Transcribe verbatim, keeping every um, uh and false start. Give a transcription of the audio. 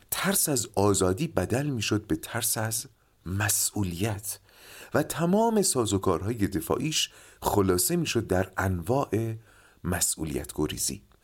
ترس از آزادی بدل میشد به ترس از مسئولیت و تمام سازوکارهای دفاعیش خلاصه میشد در انواع مسئولیت گریزی.